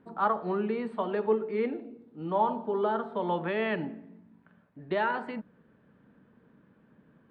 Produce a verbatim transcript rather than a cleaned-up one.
are only soluble in non-polar solvent. Dash is